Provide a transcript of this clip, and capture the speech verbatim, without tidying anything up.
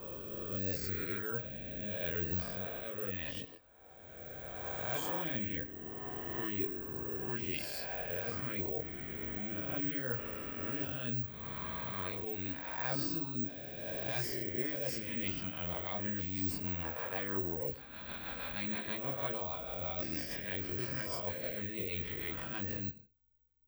better than ever imagined. That's why I'm here. For you. For James. That's my goal. I'm here. And my goal is absolute best, very best information about job interviews in the entire world. I know, I know quite a lot about this, and I push myself every day to create content